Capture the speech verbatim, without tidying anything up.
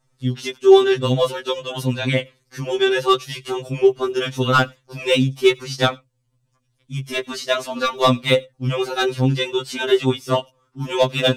육십조 원을 넘어설 정도로 성장해 규모면에서 주식형 공모펀드를 초월한 국내 이티에프 시장. 이티에프 시장 성장과 함께 운용사 간 경쟁도 치열해지고 있어 운용업계는